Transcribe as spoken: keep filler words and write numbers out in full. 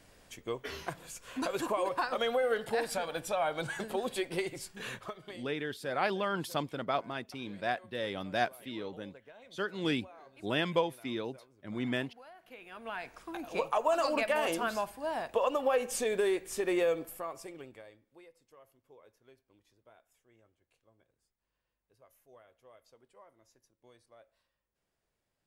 Portugal. That was quite. I mean, we were in Porto at the time, and the Portuguese. I mean, later said, "I learned something about my team that day on that field," and certainly Lambeau Field. And we mentioned. I'm like, crikey. I went at all the games, more time off work. But on the way to the to the um, France-England game, we had to drive from Porto to Lisbon, which is about three hundred kilometres. It's like a four-hour drive. So we're driving. I said to the boys, like,